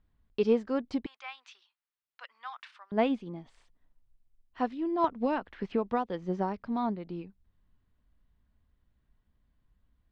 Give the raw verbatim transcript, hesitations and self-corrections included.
It is good to be dainty, but not from laziness. Have you not worked with your brothers as I commanded you?"